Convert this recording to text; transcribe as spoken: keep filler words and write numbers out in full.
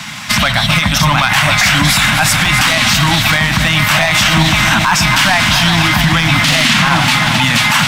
Like I can't control my actions. I spit that truth, everything factual. I subtract you if you ain't with that crew. Yeah.